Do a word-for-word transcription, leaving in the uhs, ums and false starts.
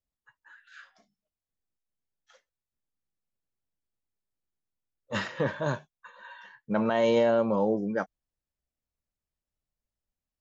Năm nay ờ, em u cũng gặp